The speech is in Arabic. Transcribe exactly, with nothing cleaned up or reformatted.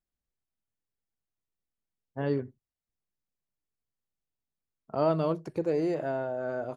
ايوه. اه انا قلت كده ايه، آه،